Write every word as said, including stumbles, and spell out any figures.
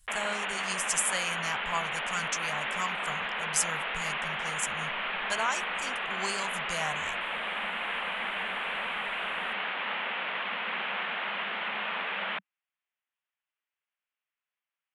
So they used to say in that part of the country I come from, observed Peg complacently. But I think oil's better.